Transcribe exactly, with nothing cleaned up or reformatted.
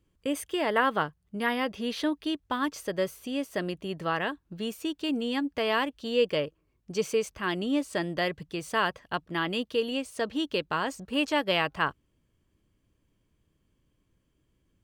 इसके अलावा, न्यायाधीशों की पाँच सदस्यीय समिति द्वारा वीसी के नियम तैयार किए गए, जिसे स्थानीय संदर्भ के साथ अपनाने के लिए सभी के पास भेजा गया था।